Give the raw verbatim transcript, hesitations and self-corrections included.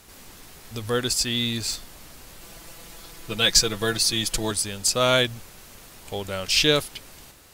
the vertices, the next set of vertices towards the inside, hold down shift,